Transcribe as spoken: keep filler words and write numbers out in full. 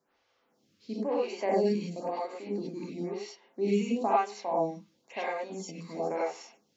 He put his talent in photography to good use, raising funds for charities and causes.